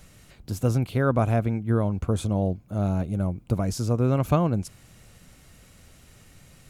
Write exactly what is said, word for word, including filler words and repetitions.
just doesn't care about having your own personal, uh, you know, devices other than a phone. And